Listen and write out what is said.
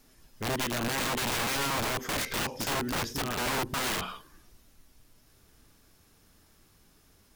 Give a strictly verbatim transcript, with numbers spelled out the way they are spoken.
Wenn die Lamellen der Röhre verstaubt sind, lässt die Kleidung nach.